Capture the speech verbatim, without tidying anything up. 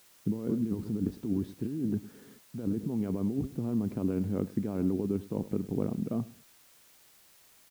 Det, var, det blev också väldigt stor strid. Väldigt många var emot det här. Man kallar den hög cigarrlådor staplade på varandra.